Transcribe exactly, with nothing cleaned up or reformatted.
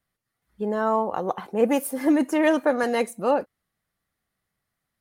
You know, a lo maybe it's the material for my next book.